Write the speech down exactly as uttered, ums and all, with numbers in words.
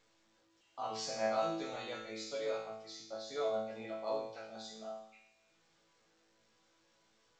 El Senegal té una llarga història de participació en la Lliga de Pau Internacional.